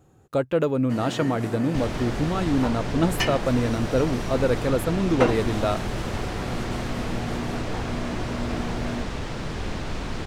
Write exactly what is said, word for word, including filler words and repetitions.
ಕಟ್ಟಡವನ್ನು ನಾಶ ಮಾಡಿದನು ಮತ್ತು ಹುಮಾಯೂನನ ಪುನಃಸ್ಥಾಪನೆಯ ನಂತರವೂ ಅದರ ಕೆಲಸ ಮುಂದುವರೆಯಲಿಲ್ಲ.